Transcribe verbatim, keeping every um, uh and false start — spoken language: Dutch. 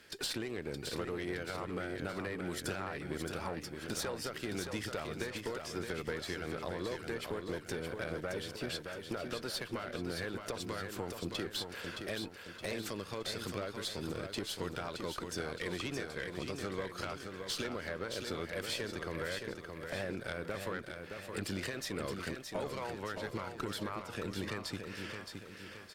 slingerden, waardoor je je raam naar beneden moest draaien, weer met de hand. Hetzelfde zag je in het digitale dashboard. Dat werd opeens weer een analoog dashboard met uh, wijzertjes. Nou, dat is zeg maar een hele tastbare vorm van chips. En een van de grootste gebruikers van uh, chips wordt dadelijk ook het uh, energienetwerk. Want dat willen we ook graag slimmer hebben, en zodat het efficiënter kan werken. En uh, daarvoor heb je intelligentie nodig. En overal wordt zeg maar kunstmatige intelligentie